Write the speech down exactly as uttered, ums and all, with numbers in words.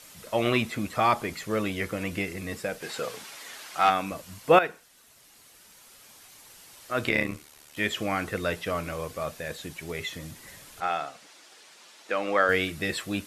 only two topics really you're going to get in this episode. Um, but again, just wanted to let y'all know about that situation. Uh, don't worry, this week